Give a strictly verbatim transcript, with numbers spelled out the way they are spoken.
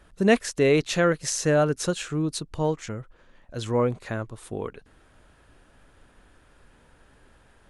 The next day, Cherokee sallied such rood sepulture as Roaring Camp afforded.